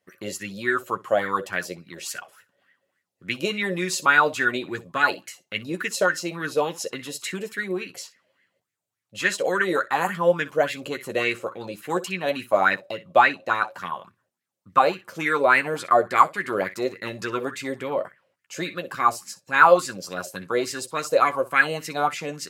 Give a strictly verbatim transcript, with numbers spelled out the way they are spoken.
is the year for prioritizing yourself. Begin your new smile journey with Byte, and you could start seeing results in just two to three weeks. Just order your at-home impression kit today for only fourteen ninety-five at byte dot com. Byte clear liners are doctor-directed and delivered to your door. Treatment costs thousands less than braces, plus they offer financing options